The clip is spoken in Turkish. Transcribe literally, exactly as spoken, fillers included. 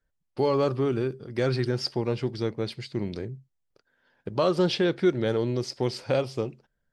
Bu aralar böyle gerçekten spordan çok uzaklaşmış durumdayım. E, bazen şey yapıyorum yani onunla spor sayarsan.